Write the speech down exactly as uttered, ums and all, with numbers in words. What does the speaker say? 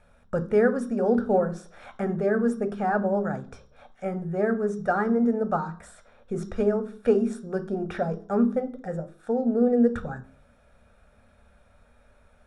But there was the old horse, and there was the cab all right, and there was Diamond in the box, his pale face looking triumphant as a full moon in the twilight.